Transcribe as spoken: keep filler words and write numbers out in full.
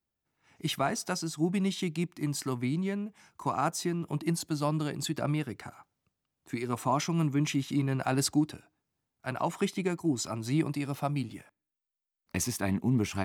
Ich weiß, dass es Rubiniche gibt in Slowenien, Kroatien und insbesondere in Südamerika. Für Ihre Forschungen wünsche ich Ihnen alles Gute. Ein aufrichtiger Gruß an Sie und Ihre Familie. Es ist ein unbeschreiblicher